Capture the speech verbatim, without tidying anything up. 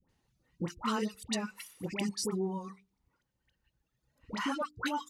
with pile of turf against the wall, and have a plot